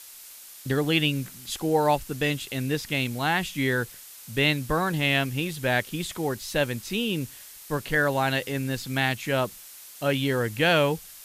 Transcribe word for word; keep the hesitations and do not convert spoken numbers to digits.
their leading scorer off the bench in this game last year, Ben Burnham, he's back. He scored seventeen for Carolina in this matchup a year ago.